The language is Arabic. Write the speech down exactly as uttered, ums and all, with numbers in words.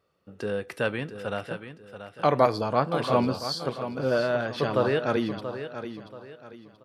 كتابين ثلاثة أربع إصدارات الخامس في الطريق قريب.